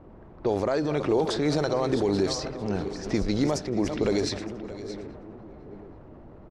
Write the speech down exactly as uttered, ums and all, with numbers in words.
Το βράδυ των εκλογών ξεκίνησαν να κάνουν αντιπολίτευση. Ναι. Στη δική μας την κουλτούρα και